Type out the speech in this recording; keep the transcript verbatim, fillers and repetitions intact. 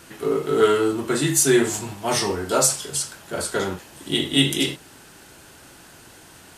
на позиции в мажоре, да, скажем. И, и, и